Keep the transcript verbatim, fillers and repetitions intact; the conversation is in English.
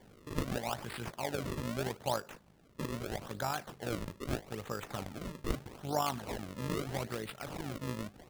molasses, all over the middle part. I forgot, or for the first time, Promise, Roger, I've seen this movie